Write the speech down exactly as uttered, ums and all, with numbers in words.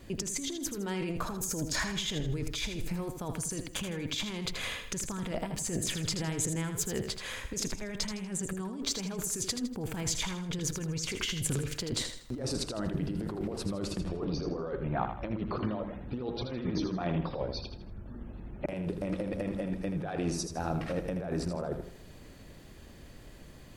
Decisions were made in consultation with Chief Health Officer Kerry Chant, despite her absence from today's announcement. Mister Perrottet has acknowledged the health system will face challenges when restrictions are lifted. Yes, it's going to be difficult. What's most important is that we're opening up, and we could not. The alternative is remaining closed, and and and and and, and that is um, and, and that is not a.